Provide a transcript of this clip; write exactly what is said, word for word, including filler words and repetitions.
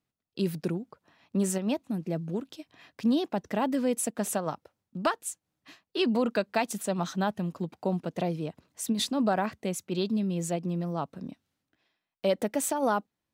И вдруг, незаметно для Бурки, к ней подкрадывается косолап. Бац! И Бурка катится мохнатым клубком по траве, смешно барахтаясь передними и задними лапами. «Это косолап»,